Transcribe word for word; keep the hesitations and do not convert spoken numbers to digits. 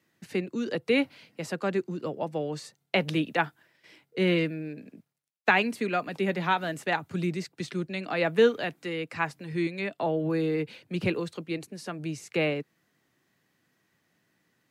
finde ud af det, ja, så går det ud over vores atleter. Øhm, der er ingen tvivl om, at det her det har været en svær politisk beslutning, og jeg ved, at øh, Karsten Hønge og øh, Michael Aastrup Jensen, som vi skal